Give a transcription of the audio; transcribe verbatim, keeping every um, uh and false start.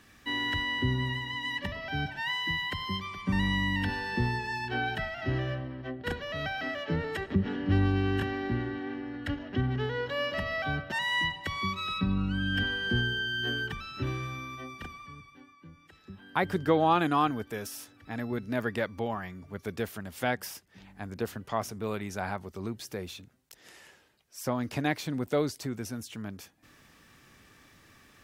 I could go on and on with this, and it would never get boring with the different effects and the different possibilities I have with the loop station. So in connection with those two, this instrument